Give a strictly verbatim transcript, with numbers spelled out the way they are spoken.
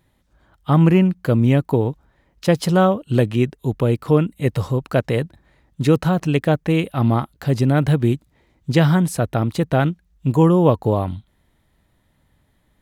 ᱟᱢᱨᱤᱱ ᱠᱟᱹᱢᱤᱭᱟᱹ ᱠᱚ ᱪᱟᱪᱞᱟᱣ ᱞᱟᱹᱜᱤᱫ ᱩᱯᱟᱹᱭ ᱠᱷᱚᱱ ᱮᱛᱚᱦᱚᱵ ᱠᱟᱛᱮᱫ ᱡᱚᱛᱷᱟᱛ ᱞᱮᱠᱟᱛᱮ ᱟᱢᱟᱜ ᱠᱷᱟᱡᱱᱟ ᱫᱷᱟᱹᱵᱤᱡ ᱡᱟᱦᱟᱱ ᱥᱟᱛᱟᱢ ᱪᱮᱛᱟᱱ ᱜᱚᱲᱚ ᱟᱠᱳᱣᱟᱢ ᱾